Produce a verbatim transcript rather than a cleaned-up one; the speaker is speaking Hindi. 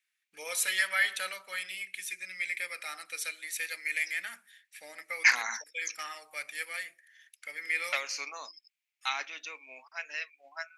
बहुत सही है भाई। चलो कोई नहीं, किसी दिन मिल के बताना तसल्ली से, जब मिलेंगे ना। फोन पे उतनी हाँ। बातें कहाँ हो पाती है भाई, कभी मिलो। और सुनो, आज जो जो मोहन है, मोहन